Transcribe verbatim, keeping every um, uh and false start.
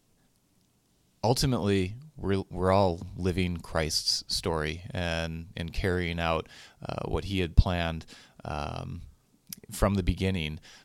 ultimately, we're we're all living Christ's story and and carrying out uh, what he had planned um, from the beginning